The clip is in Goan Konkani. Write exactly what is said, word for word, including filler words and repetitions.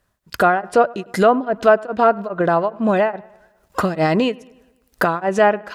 काळाचो इतलो म्हत्वाचो भाग वगडावप म्हळ्यार खऱ्यांनीच काळजार